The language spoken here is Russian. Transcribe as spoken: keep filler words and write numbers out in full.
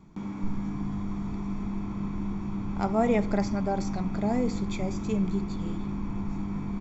авария в краснодарском крае с участием детей